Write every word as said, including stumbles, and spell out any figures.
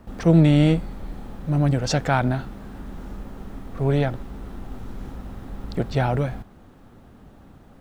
พรุ่งนี้มันมาหยุดราชการนะรู้หรือยังหยุดยาวด้วย